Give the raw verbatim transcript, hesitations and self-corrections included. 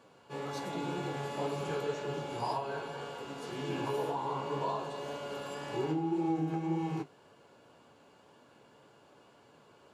श्री भगवान